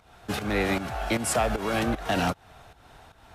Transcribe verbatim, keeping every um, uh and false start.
Intimidating inside the ring and out.